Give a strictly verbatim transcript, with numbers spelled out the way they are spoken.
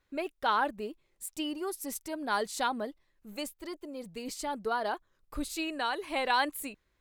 ਮੈਂ ਕਾਰ ਦੇ stereo system ਨਾਲ ਸ਼ਾਮਲ ਵਿਸਤਰਿਤ ਨਿਰਦੇਸ਼ਾਂ ਦੁਆਰਾ ਖੁਸ਼ੀ ਨਾਲ ਹੈਰਾਨ ਸੀ।